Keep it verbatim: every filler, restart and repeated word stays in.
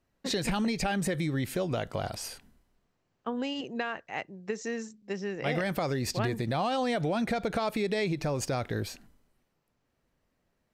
Is how many times have you refilled that glass? Only not at, this is this is my it. grandfather used to one. do things. Now I only have one cup of coffee a day, he'd tell his doctors.